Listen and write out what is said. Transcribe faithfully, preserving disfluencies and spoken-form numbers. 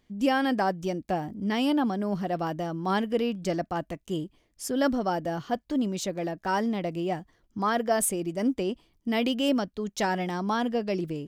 ದ್ಯಾನದಾದ್ಯಂತ ನಯನಮನೋಹರವಾದ Margaret ಜಲಪಾತಕ್ಕೆ ಸುಲಭವಾದ ಹತ್ತು ನಿಮಿಷಗಳ ಕಾಲ್ನಡಗೆಯ ಮಾರ್ಗ ಸೇರಿದಂತೆ ನಡಿಗೆ ಮತ್ತು ಚಾರಣ ಮಾರ್ಗಗಳಿವೆ.